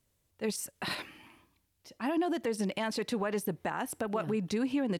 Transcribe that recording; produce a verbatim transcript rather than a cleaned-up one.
there's, I don't know that there's an answer to what is the best, but what yeah. we do here in the